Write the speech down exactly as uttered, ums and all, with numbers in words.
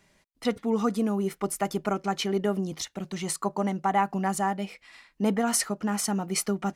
Před půl hodinou ji v podstatě protlačili dovnitř, protože s kokonem padáku na zádech nebyla schopná sama vystoupat